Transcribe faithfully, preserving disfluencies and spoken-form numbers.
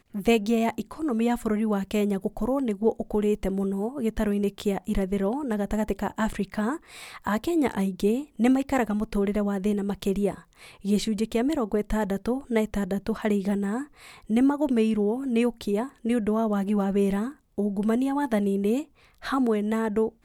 Thengia ya ikonomi ya bũrũri wa Kenya gũkorwo nĩguo ũkũrĩte mũno gĩtarũ-inĩ kĩa irathĩro na gatagatĩ ka Afrika, Akenya aingĩ nĩ maikaraga mũtũrĩre wa thĩna makĩria. Gĩcunjĩ kĩa mĩrongo ĩtandatũ na ĩtandatũ harĩ igana nĩ magũmĩirwo nĩ ũkĩa nĩ ũndũ wa wagi wa wĩra, ungumania wathani-inĩ hamwe na andũ